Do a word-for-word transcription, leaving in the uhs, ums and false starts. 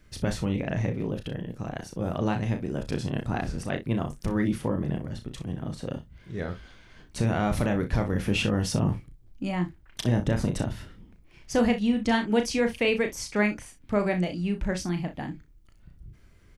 especially when you got a heavy lifter in your class. Well, a lot of heavy lifters in your class. It's like, you know, three, four minute rest between those. To, yeah. To uh, for that recovery for sure. So. Yeah. Yeah, definitely tough. So have you done? What's your favorite strength program that you personally have done?